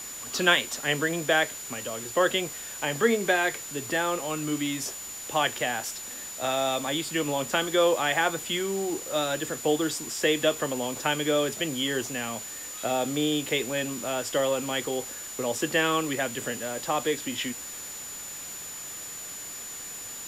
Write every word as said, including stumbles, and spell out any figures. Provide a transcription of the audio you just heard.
Tonight, I am bringing back, my dog is barking, I am bringing back the Down on Movies podcast. Um, I used to do them a long time ago. I have a few uh, different folders saved up from a long time ago. It's been years now. Uh, me, Caitlin, uh, Starla, and Michael would all sit down. We'd have different uh, topics. We'd shoot